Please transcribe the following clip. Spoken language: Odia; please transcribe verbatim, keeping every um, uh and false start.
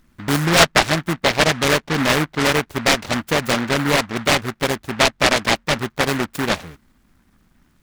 ଦୁନିଆ ପାହାନ୍ତି ପହର ବେଳକୁ ନଈ କୂଳରେ ଥିବା ଘଞ୍ଚ ଜଙ୍ଗଲିଆ ବୁଦା ଭିତରେ ଥିବା ତାର ଗାତ ଭିତରେ ଲୁଚି ରହେ।